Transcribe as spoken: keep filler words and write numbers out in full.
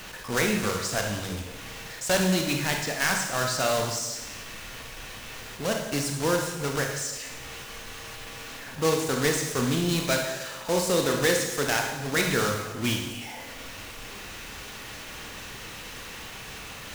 graver suddenly. Suddenly we had to ask ourselves, what is worth the risk? Both the risk for me, but also the risk for that greater we.